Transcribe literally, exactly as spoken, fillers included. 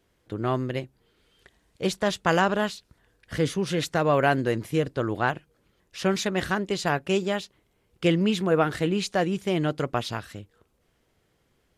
tu nombre. Estas palabras, Jesús estaba orando en cierto lugar, son semejantes a aquellas que el mismo evangelista dice en otro pasaje.